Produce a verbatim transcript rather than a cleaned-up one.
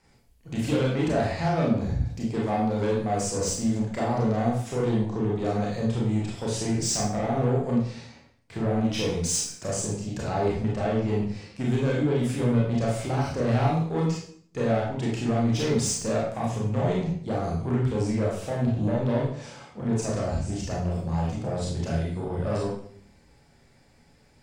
Die vierhundert Meter Herren, die gewann Weltmeister Stephen Gardiner vor dem Kolumbianer Anthony José Zambrano und Kirani James. Das sind die drei Medaillengewinner über die vierhundert Meter flach der Herren. Und der gute Kirani James, der war vor neun Jahren Olympiasieger von London und jetzt hat er sich dann nochmal die Bronzemedaille geholt. Also